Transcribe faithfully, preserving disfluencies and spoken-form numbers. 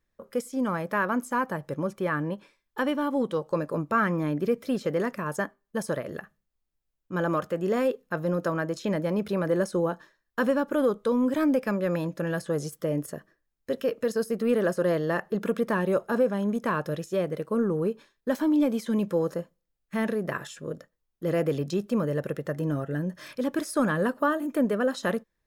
che sino a età avanzata e per molti anni aveva avuto come compagna e direttrice della casa la sorella. Ma la morte di lei, avvenuta una decina di anni prima della sua, aveva prodotto un grande cambiamento nella sua esistenza, perché per sostituire la sorella il proprietario aveva invitato a risiedere con lui la famiglia di suo nipote, Henry Dashwood, l'erede legittimo della proprietà di Norland e la persona alla quale intendeva lasciare